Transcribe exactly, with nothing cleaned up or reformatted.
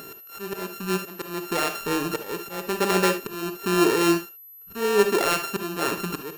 these intimacy actions. I think another thing too is doing what you actually want to do.